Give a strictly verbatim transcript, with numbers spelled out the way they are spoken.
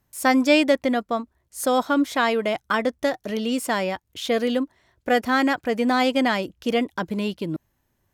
സഞ്ജയ് ദത്തിനൊപ്പം സോഹം ഷായുടെ അടുത്ത റിലീസായ ഷെറിലും പ്രധാന പ്രതിനായകനായി കിരൺ അഭിനയിക്കുന്നു.